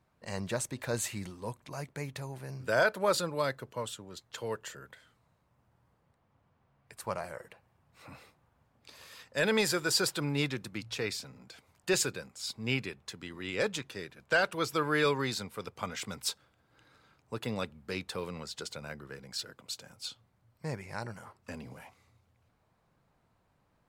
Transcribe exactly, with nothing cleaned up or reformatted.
And just because he looked like Beethoven? That wasn't why Kaposo was tortured. It's what I heard. Enemies of the system needed to be chastened. Dissidents needed to be re-educated. That was the real reason for the punishments. Looking like Beethoven was just an aggravating circumstance. Maybe, I don't know. Anyway.